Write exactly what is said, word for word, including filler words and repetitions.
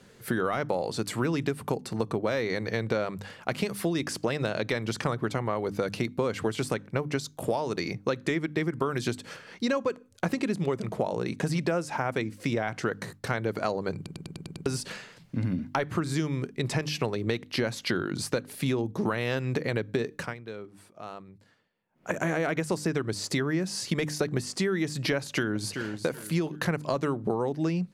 for your eyeballs. It's really difficult to look away. And and um, I can't fully explain that. Again, just kind of like we were talking about with uh, Kate Bush, where it's just like, no, just quality. Like David David Byrne is just, you know, but I think it is more than quality because he does have a theatric kind of element. Mm-hmm. I presume intentionally make gestures that feel grand and a bit kind of... Um, I, I, I guess I'll say they're mysterious. He makes like mysterious gestures that feel kind of otherworldly.